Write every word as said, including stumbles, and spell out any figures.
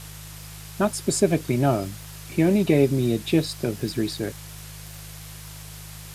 Not specifically known, he only gave me a gist of his research.